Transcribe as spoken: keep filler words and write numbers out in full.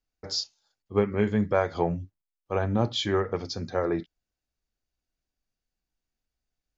about moving back home, but I'm not sure if it's entirely true.